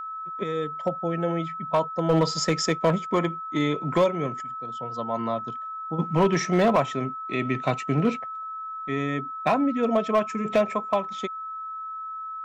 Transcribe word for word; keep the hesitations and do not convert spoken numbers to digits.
e, top oynama, hiçbir patlamaması, seksek falan hiç böyle e, görmüyorum çocukları son zamanlardır. Bu, bunu düşünmeye başladım e, birkaç gündür. E, ben mi diyorum acaba çocukken çok farklı şey